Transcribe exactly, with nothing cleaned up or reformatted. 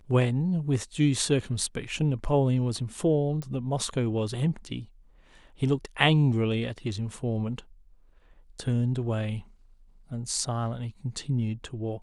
When, with due circumspection, Napoleon was informed that Moscow was empty, he looked angrily at his informant, turned away, and silently continued to walk